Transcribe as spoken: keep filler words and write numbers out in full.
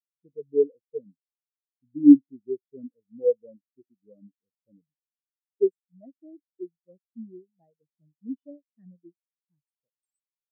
capable offense to be in possession of more than thirty grams of cannabis. This message is brought to you by the Saint Lucia Cannabis Task Force.